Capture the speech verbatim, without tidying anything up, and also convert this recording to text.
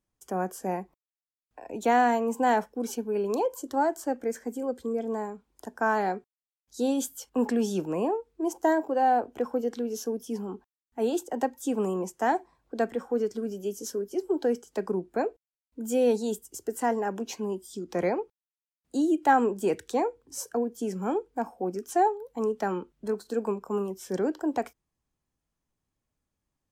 ситуация. Я не знаю, в курсе вы или нет, ситуация происходила примерно такая. Есть инклюзивные места, куда приходят люди с аутизмом, а есть адаптивные места, куда приходят люди, дети с аутизмом, то есть это группы, где есть специально обученные тьюторы, и там детки с аутизмом находятся, они там друг с другом коммуницируют, контактируют.